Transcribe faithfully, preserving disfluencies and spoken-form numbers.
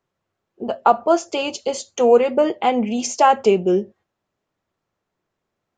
The upper stage is storable and restartable.